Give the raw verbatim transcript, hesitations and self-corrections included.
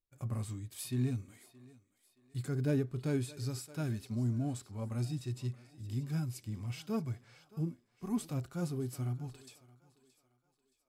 образует Вселенную. И когда я пытаюсь заставить мой мозг вообразить эти гигантские масштабы, он просто отказывается работать.